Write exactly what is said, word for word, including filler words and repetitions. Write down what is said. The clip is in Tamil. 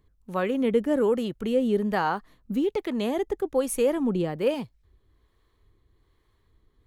வழி நெடுக ரோடு இப்படியே இருந்தா வீட்டுக்கு நேரத்துக்கு போய் சேர முடியாதே.